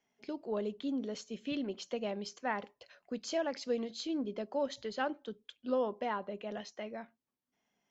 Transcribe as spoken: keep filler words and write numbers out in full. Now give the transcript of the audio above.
Lugu oli kindlasti filmiks tegemist väärt, kuid see oleks võinud sündida koostöös antud loo peategelastega.